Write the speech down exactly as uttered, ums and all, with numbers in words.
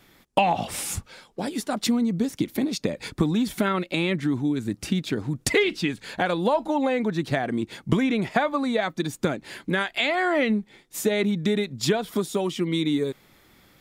off. Why you stop chewing your biscuit? Finish that. Police found Andrew, who is a teacher who teaches at a local language academy, bleeding heavily after the stunt. Now, Aaron said he did it just for social media.